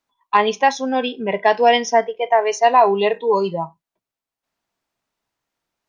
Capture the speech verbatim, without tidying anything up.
Aniztasun hori merkatuaren zatiketa bezala ulertu ohi da.